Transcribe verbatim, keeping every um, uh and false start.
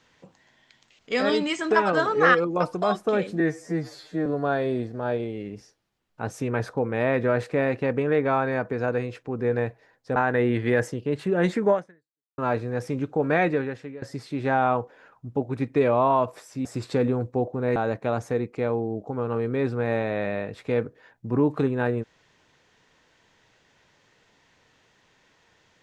Eu no É, início não tava então, dando eu, nada, eu só gosto bastante coloquei. desse estilo mais, mais, assim, mais comédia. Eu acho que é, que é bem legal, né? Apesar da gente poder, né, sei lá, né, e ver assim, que a gente, a gente gosta de personagens, né? Assim, de comédia, eu já cheguei a assistir já um pouco de The Office, assisti ali um pouco, né, daquela série que é o, como é o nome mesmo? É, acho que é Brooklyn Nine-Nine.